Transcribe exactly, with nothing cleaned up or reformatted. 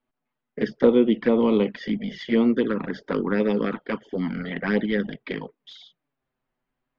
Está dedicado a la exhibición de la restaurada barca funeraria de Keops.